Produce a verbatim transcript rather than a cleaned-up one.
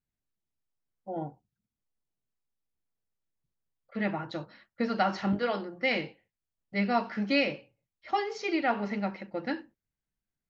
어, 그래, 맞아. 그래서 나 잠들었는데 내가 그게 현실이라고 생각했거든?